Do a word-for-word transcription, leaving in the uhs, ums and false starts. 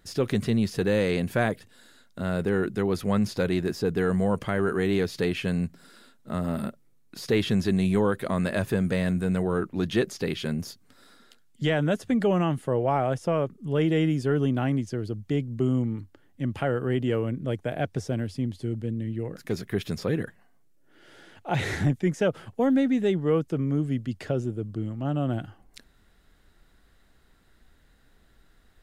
still continues today. In fact, uh, there there was one study that said there are more pirate radio station uh, stations in New York on the F M band than there were legit stations. Yeah, and that's been going on for a while. I saw late eighties, early nineties, there was a big boom in pirate radio, and like the epicenter seems to have been New York. It's because of Christian Slater. I, I think so. Or maybe they wrote the movie because of the boom. I don't know.